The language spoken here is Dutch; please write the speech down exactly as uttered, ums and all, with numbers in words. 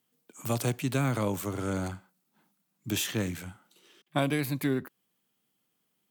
Wat heb je daarover uh, beschreven? Nou, er is natuurlijk